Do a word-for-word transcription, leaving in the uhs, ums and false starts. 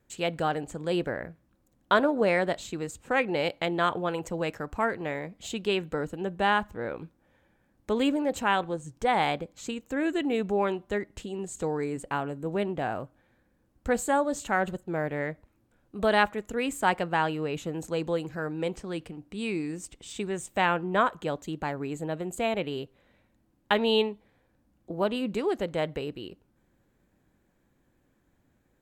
she had got into labor. Unaware that she was pregnant and not wanting to wake her partner, she gave birth in the bathroom. Believing the child was dead, she threw the newborn thirteen stories out of the window. Purcell was charged with murder, but after three psych evaluations labeling her mentally confused, she was found not guilty by reason of insanity. I mean, what do you do with a dead baby?